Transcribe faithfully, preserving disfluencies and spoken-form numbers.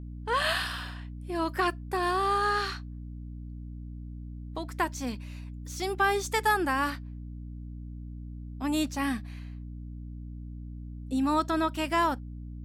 よかった。僕たち心配してたんだ。お兄ちゃん、妹の怪我を